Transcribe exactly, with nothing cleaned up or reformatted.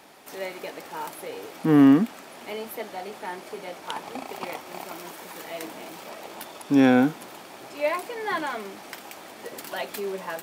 today to get the car seat. Mm. And he said that he found two dead pythons, but he reckons one was because it ate a cane. Yeah. Do you reckon that, um, like, he would have